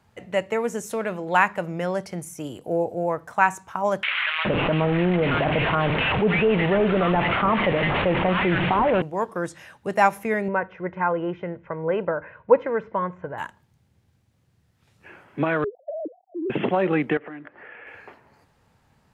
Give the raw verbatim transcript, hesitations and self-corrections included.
that there was a sort of lack of militancy or, or class politics among unions at the time, which gave Reagan enough confidence to essentially fire workers without fearing much retaliation from labor. What's your response to that? My response is slightly different.